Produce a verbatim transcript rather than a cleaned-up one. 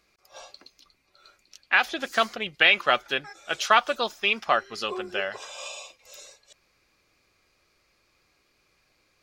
After the company bankrupted, a tropical theme park was opened there.